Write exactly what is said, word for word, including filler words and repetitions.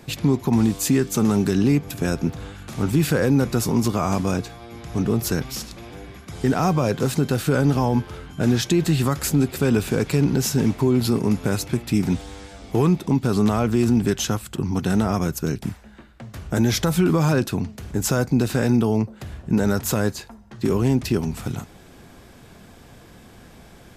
nicht nur kommuniziert, sondern gelebt werden. Und wie verändert das unsere Arbeit und uns selbst? In Arbeit öffnet dafür ein Raum, eine stetig wachsende Quelle für Erkenntnisse, Impulse und Perspektiven. Rund um Personalwesen, Wirtschaft und moderne Arbeitswelten. Eine Staffel über Haltung in Zeiten der Veränderung, in einer Zeit, die Orientierung verlangt.